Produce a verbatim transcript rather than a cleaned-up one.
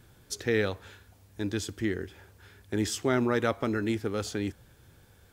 his tail and disappeared. And he swam right up underneath of us, and he